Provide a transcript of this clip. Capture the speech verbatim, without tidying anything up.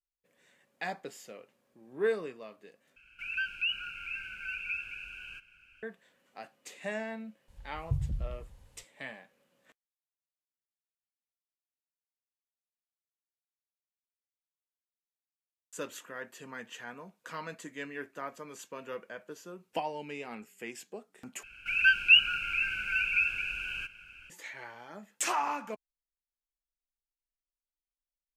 episode. Really loved it. A ten out of ten. Subscribe to my channel. Comment to give me your thoughts on the SpongeBob episode. Follow me on Facebook. Have Talk